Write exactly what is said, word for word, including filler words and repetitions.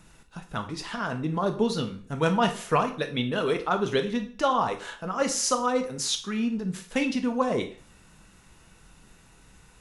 I found his hand in my bosom, and when my fright let me know it, I was ready to die, and I sighed and screamed and fainted away.